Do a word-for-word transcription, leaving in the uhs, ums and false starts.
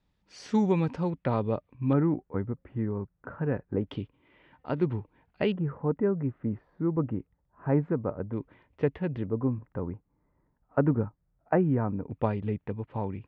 ꯁꯨꯕ ꯃꯊꯧ ꯇꯥꯕ ꯃꯔꯨꯑꯣꯏꯕ ꯐꯤꯔꯣꯜ ꯈꯔ ꯂꯩꯈꯤ, ꯑꯗꯨꯕꯨ ꯑꯩꯒꯤ ꯍꯣꯇꯦꯜꯒꯤ ꯐꯤ ꯁꯨꯕꯒꯤ ꯍꯥꯏꯖꯕ ꯑꯗꯨ ꯆꯠꯊꯗ꯭ꯔꯤꯕꯒꯨꯝ ꯇꯧꯋꯤ, ꯑꯗꯨꯒ ꯑꯩ ꯌꯥꯝꯅ ꯎꯄꯥꯏ ꯂꯩꯇꯕ ꯐꯥꯎꯔꯤ꯫